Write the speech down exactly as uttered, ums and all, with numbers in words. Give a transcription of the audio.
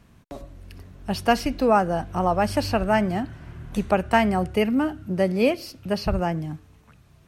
Està situada a la Baixa Cerdanya i pertany al terme de Lles de Cerdanya.